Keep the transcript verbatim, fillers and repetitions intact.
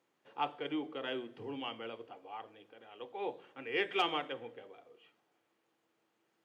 આ કર્યું કરાયું ધૂળમાં મેળવતા વાર નહીં કરે આ લોકો, અને એટલા માટે હું કહેવા આવ્યો છું